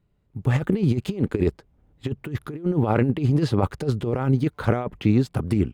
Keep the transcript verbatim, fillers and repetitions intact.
بہٕ ہیٚکہٕ نہٕ یقین کٔرتھ ز تُہۍ کٔرو نہٕ وارنٹی ہٕندس وقتس دوران یہ خراب چیز تبدیل۔